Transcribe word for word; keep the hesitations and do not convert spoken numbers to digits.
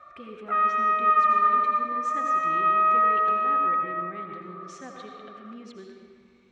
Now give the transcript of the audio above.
gave rise in the Duke's mind to the necessity of a very elaborate memorandum on the subject of amusement,